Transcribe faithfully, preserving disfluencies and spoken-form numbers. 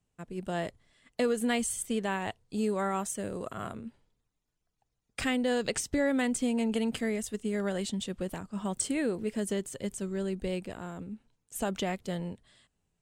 happy, but it was nice to see that you are also um, kind of experimenting and getting curious with your relationship with alcohol too, because it's it's a really big um, subject, and